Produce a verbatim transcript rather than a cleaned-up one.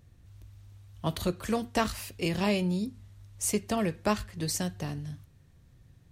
Entre Clontarf et Raeny s'étend le parc de Sainte-Anne.